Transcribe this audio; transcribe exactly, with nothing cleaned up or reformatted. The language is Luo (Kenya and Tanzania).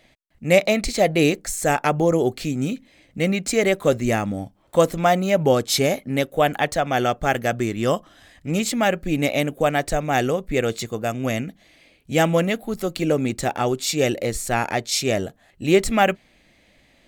Ne en tich adek saa aboro okinyi, ne nitiere kodh yamo. Koth manie boche ne kwan atamalo apar gabiriyo, ng'ich mar pi ne en kwan atamalo piero ochiko gang'wen, yamo ne kutho kilomita auchiel e saa achiel. Liet mar